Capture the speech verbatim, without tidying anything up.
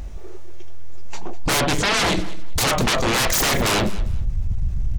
Now before we talk about the next segment,